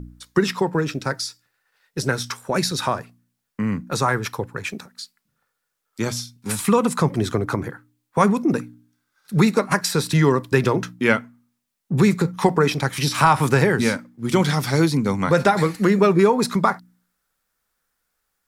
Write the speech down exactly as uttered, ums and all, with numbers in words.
British corporation tax is now twice as high mm. as Irish corporation tax. Yes. Yeah. Flood of companies going to come here. Why wouldn't they? We've got access to Europe. They don't. Yeah. We've got corporation tax, which is half of theirs. Yeah. We don't have housing though, Mac. But that will, we, well, we always come back.